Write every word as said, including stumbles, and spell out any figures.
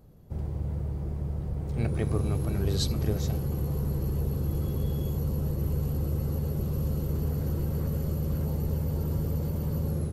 На приборную панель засмотрелся.